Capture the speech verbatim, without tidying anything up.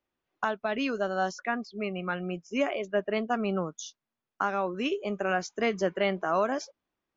El període de descans mínim al migdia és de trenta minuts, a gaudir entre les tretze trenta hores.